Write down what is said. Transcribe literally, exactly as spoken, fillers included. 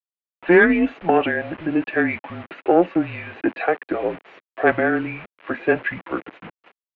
Various modern military groups also use attack dogs, primarily for sentry purposes.